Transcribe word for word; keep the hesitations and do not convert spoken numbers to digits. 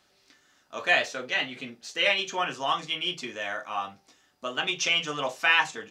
Okay, so again, you can stay on each one as long as you need to there, um, but let me change a little faster